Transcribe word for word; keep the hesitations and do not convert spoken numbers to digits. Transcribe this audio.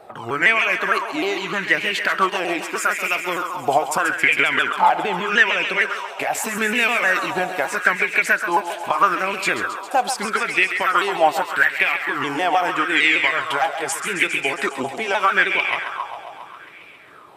होने वाला है। तो भाई ये इवेंट जैसे स्टार्ट हो जाएगा इसके साथ साथ आपको बहुत सारे फील्ड रैम्बल कार्ड भी मिलने वाला है। तो भाई कैसे मिलने वाला है, इवेंट कैसे कंप्लीट कर सकते हो बता देता हूँ। चलो आप स्क्रीन पर देख पा रहे हो मौसम ट्रैक के आपको मिलने वाला है, जो कि ये वाला ट्रैक का स्क्रीन जो कि बहुत ही ओपी लगा मेरे को।